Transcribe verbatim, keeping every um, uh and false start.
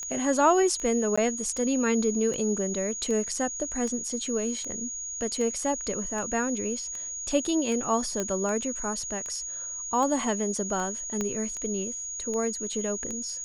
It has always been the way of the steady-minded New Englander to accept the present situation, but to accept it without boundaries, taking in also the larger prospects, all the heavens above and the earth beneath, towards which it opens.